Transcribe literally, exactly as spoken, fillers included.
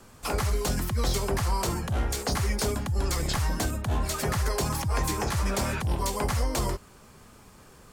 I love it when it feels so calm. Stay until the moonlight's gone. Feel like I wanna fly, feel it funny like whoa, whoa, whoa, whoa.